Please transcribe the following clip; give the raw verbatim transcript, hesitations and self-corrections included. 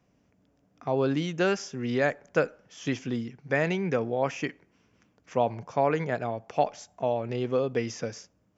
our leaders reacted swiftly banning the warship from calling at our ports or naval bases